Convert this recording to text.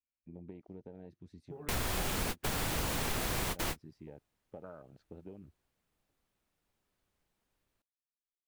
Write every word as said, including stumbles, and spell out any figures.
un vehículo tan a disposición, la necesidad para las cosas de uno.